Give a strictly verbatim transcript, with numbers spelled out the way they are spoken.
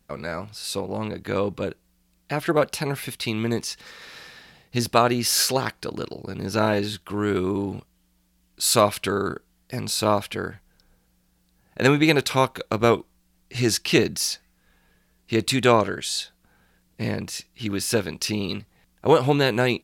now, so long ago, but after about ten or fifteen minutes, his body slacked a little, and his eyes grew softer and softer. And then we began to talk about his kids. He had two daughters, and he was seventeen. I went home that night